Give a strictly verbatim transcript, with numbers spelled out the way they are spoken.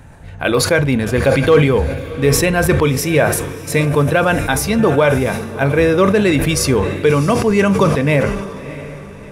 A los jardines del Capitolio, decenas de policías se encontraban haciendo guardia alrededor del edificio, pero no pudieron contener